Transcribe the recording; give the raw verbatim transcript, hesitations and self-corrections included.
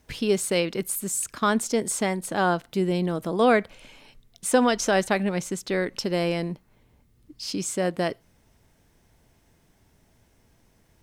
he is saved. It's this constant sense of, do they know the Lord? So much so I was talking to my sister today, and she said that